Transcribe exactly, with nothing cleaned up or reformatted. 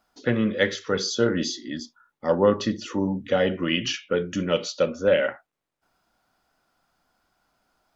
Pennine Express services are routed through Guidebridge but do not stop there.